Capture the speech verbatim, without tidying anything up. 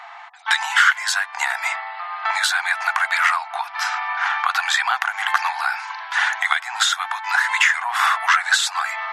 Дни шли за днями. Незаметно пробежал год. Потом зима промелькнула. И в один из свободных вечеров, уже весной,